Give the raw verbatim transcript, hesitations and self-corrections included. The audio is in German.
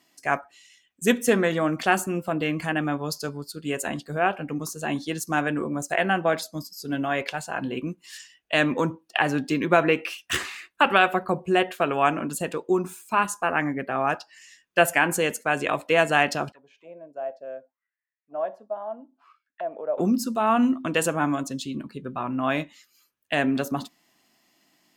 Es gab siebzehn Millionen Klassen, von denen keiner mehr wusste, wozu die jetzt eigentlich gehört. Und du musstest eigentlich jedes Mal, wenn du irgendwas verändern wolltest, musstest du eine neue Klasse anlegen. Ähm, und also den Überblick hat man einfach komplett verloren. Und es hätte unfassbar lange gedauert, das Ganze jetzt quasi auf der Seite, auf der bestehenden Seite neu zu bauen ähm, oder umzubauen. Und deshalb haben wir uns entschieden, okay, wir bauen neu. Ähm, das macht